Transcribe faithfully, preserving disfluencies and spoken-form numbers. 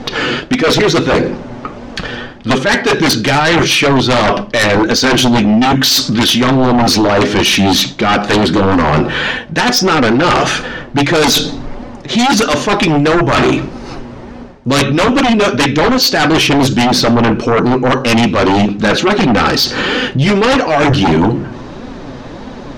Because here's the thing. The fact that this guy shows up and essentially nukes this young woman's life as she's got things going on, that's not enough, because he's a fucking nobody. Like, nobody, know, they don't establish him as being someone important or anybody that's recognized. You might argue